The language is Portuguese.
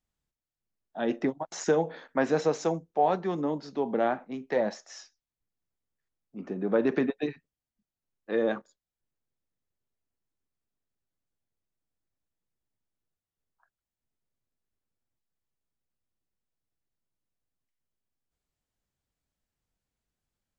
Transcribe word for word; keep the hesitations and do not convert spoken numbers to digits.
Aí tem uma ação, mas essa ação pode ou não desdobrar em testes, entendeu? Vai depender. de- É,